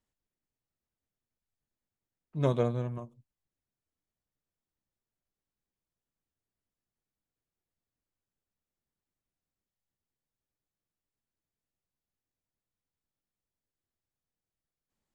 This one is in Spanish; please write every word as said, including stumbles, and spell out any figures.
No, Donatello no.